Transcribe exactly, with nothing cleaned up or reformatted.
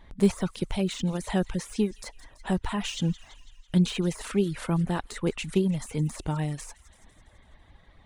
This occupation was her pursuit, her passion, and she was free from that which Venus inspires.